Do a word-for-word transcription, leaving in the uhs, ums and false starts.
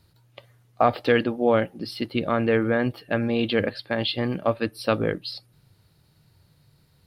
After the war, the city underwent a major expansion of its suburbs.